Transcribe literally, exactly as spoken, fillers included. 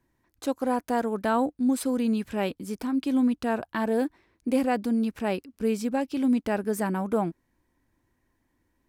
चकराता र'डआव मुसौरीनिफ्राय जिथाम किल'मिटार आरो देहरादूननिफ्राय ब्रैजिबा किल'मिटार गोजानाव दं।